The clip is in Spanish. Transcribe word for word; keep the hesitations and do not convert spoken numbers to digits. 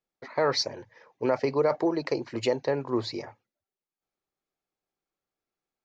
Herzen, una figura pública influyente en Rusia.